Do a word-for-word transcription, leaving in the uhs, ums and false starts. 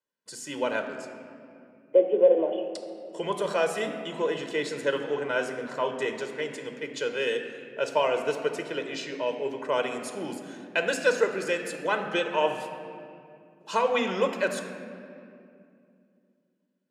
to see what happens. Thank you very much. Khumotso Khasi, Equal Education's head of organizing in Gauteng, just painting a picture there as far as this particular issue of overcrowding in schools. And this just represents one bit of how we look at schools.